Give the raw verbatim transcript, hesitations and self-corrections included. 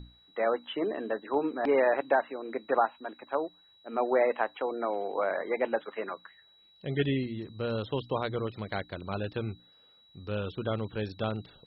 ጉዳዮችን እንደዚሁም የህዳሴውን ግድብ አስመልክተው መወያየታቸውን ነው የገለጹት። ሄኖክ እንግዲህ በሶስቱ ሀገሮች መካከል ማለትም በሱዳኑ ፕሬዝዳንት